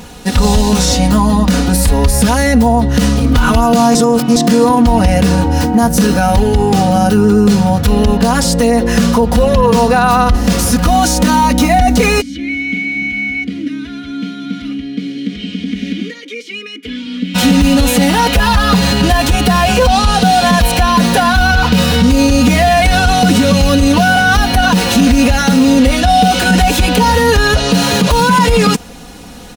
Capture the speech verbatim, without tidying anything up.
格子の嘘さえも今は愛情にしく思える。夏が終わる音がして心が少しだけき君の背中泣きたいほど懐かった。逃げるように笑った日々が胸の奥で光る。終わりを